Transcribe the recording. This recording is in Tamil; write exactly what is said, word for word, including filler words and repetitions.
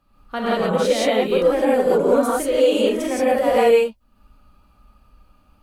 அந்த மனுஷன் ஒரு மாசத்திலே எந்திரிச்சு நடந்தாரே.